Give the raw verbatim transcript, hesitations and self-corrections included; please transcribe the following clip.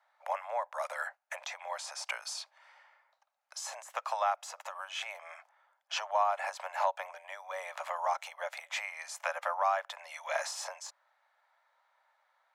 one more brother, and two more sisters. Since the collapse of the regime, Jawad has been helping the new wave of Iraqi refugees that have arrived in the U S since